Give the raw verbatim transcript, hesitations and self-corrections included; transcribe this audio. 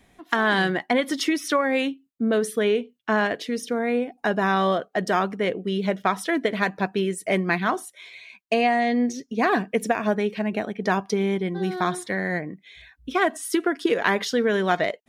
Um, and it's a true story, mostly a uh, true story about a dog that we had fostered that had puppies in my house. And yeah, it's about how they kind of get like adopted and we foster, and yeah, it's super cute. I actually really love it.